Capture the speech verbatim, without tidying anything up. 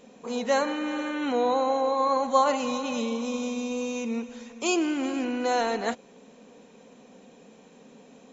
إذا منظرين إنا نحن